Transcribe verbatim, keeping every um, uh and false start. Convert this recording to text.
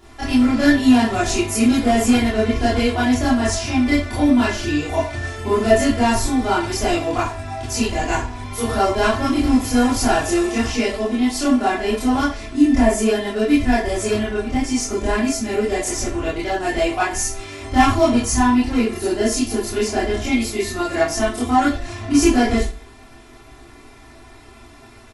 იმროდან იანვარში მძიმე დაზიანებებით გადაიყვანეს და მას შემდეგ კომაში იყო. გორგაძე გასულ ღამეს აიღობა. ციტატა. წუხელ დაახლოებით ოცდაორ საათზე ოჯახში ეტყობინებს, რომ გარდაიცვალა იმ დაზიანებებით, რა დაზიანებებითაც ის გლდანის მერვე დაწესებულებიდან გადაიყვანეს. დაახლოებით სამი თვე იბრძოდა სიცოცხლის გადარჩენისთვის, მაგრამ სამწუხაროდ მისი გადარჩენა